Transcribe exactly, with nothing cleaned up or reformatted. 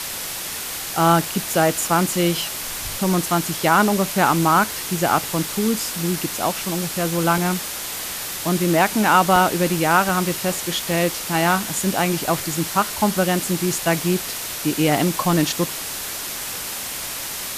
Äh, gibt seit zwanzig, fünfundzwanzig Jahren ungefähr am Markt, diese Art von Tools. Louis gibt's auch schon ungefähr so lange. Und wir merken aber, über die Jahre haben wir festgestellt, naja, es sind eigentlich auf diesen Fachkonferenzen, die es da gibt, die E R M-Con in Stuttgart,